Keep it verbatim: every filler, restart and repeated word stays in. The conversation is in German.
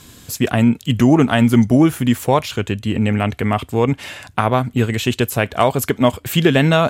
wie ein Idol und ein Symbol für die Fortschritte, die in dem Land gemacht wurden. Aber ihre Geschichte zeigt auch, es gibt noch viele Länder,